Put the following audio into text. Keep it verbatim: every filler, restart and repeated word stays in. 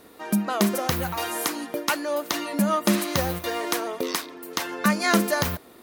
My brother, I see, I know feel, no feel, no. I am the